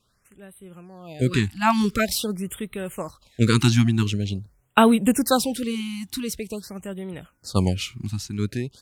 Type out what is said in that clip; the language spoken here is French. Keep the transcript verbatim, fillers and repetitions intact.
Là, c'est vraiment... Euh, okay. ouais. Là, on part sur des trucs euh, forts. Donc, interdit aux mineurs, j'imagine. Ah oui, de toute façon, tous les, tous les spectacles sont interdits aux mineurs. Ça marche, ça c'est noté.